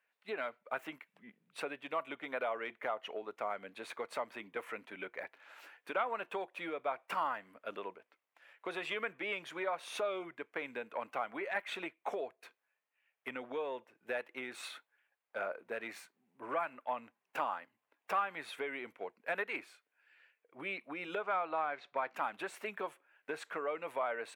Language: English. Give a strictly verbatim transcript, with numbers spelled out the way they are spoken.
you know, I think so that you're not looking at our red couch all the time and just got something different to look at. Today I want to talk to you about time a little bit. Because as human beings, we are so dependent on time. We're actually caught in a world that is uh, that is run on time. Time is very important, and it is. We we live our lives by time. Just think of this coronavirus